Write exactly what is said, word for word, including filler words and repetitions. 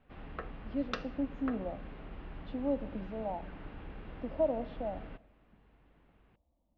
Я же пошутила. Чего это ты взяла? Ты хорошая.